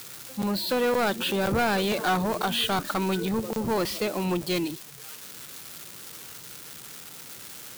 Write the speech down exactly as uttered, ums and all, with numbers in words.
umusore wacu yabaye aho ashaka mu gihugu hose umugeni